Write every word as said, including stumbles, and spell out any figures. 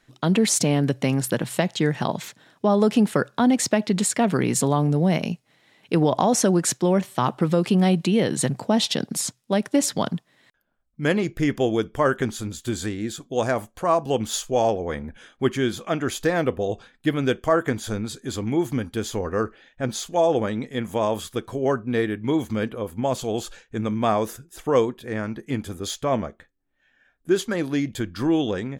Understand the things that affect your health while looking for unexpected discoveries along the way. It will also explore thought-provoking ideas and questions, like this one. Many people with Parkinson's disease will have problems swallowing, which is understandable given that Parkinson's is a movement disorder and swallowing involves the coordinated movement of muscles in the mouth, throat, and into the stomach. This may lead to drooling